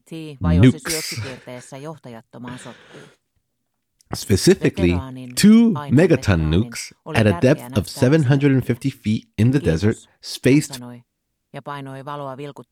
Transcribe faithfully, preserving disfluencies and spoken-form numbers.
vajosi syöksykierteessä johtajattomaan sotkuun. Specifically, two megaton nukes at a depth of seven hundred fifty feet in the desert spaced